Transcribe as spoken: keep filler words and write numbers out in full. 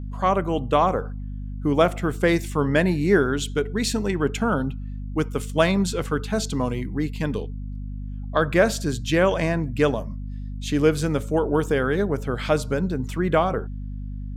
prodigal daughter who left her faith for many years but recently returned with the flames of her testimony rekindled. Our guest is Jael Ann Gillum. She lives in the Fort Worth area with her husband and three daughters.